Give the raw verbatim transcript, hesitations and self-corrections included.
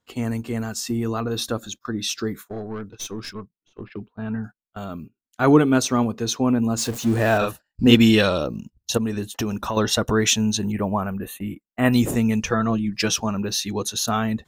can and cannot see. A lot of this stuff is pretty straightforward, the social social planner. Um, I wouldn't mess around with this one unless if you have maybe um, somebody that's doing color separations and you don't want them to see anything internal. You just want them to see what's assigned.